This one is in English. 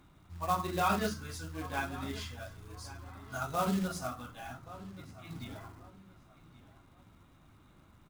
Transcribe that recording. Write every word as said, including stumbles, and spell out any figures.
One of the largest basins dam in Asia is Nagarjuna Sagar Dam in India.